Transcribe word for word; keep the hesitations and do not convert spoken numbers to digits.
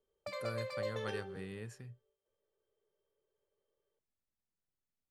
He estado en español varias veces.